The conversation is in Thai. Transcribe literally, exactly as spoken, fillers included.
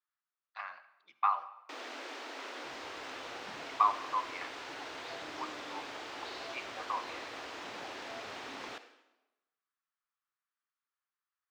อ่าอีเปาอีเปาเป็นตัวเมียคุณตัวอีกตัวเมีย